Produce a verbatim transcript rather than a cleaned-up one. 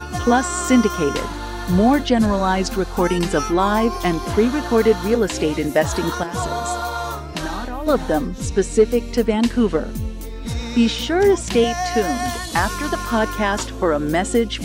plus syndicated. More generalized recordings of live and pre-recorded real estate investing classes. Not all of them specific to Vancouver. Be sure to stay tuned after the podcast for a message